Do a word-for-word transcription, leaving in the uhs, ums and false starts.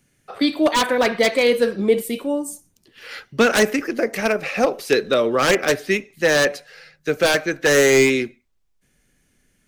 a prequel after like decades of mid sequels. But I think that that kind of helps it, though, right? I think that the fact that they